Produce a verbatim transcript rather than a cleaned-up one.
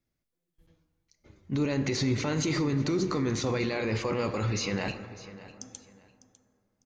Durante su infancia y juventud comenzó a bailar de forma profesional.